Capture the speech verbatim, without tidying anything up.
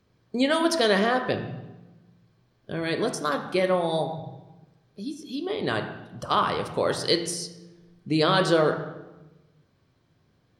you know what's going to happen. All right, let's not get all, he's, he may not die, of course. It's, the odds are